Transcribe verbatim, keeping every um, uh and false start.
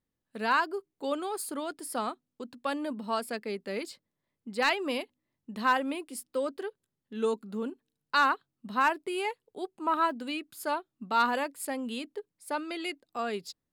राग कोनो स्रोतसँ उत्पन्न भऽ सकैत अछि जाहिमे धार्मिक स्तोत्र, लोकधुन आ भारतीय उपमहाद्वीपसँ बाहरक सङ्गीत सम्मिलित अछि।